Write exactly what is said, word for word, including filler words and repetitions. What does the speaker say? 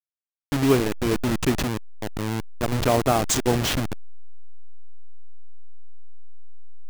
因为这个就是最近我们阳明交大资工系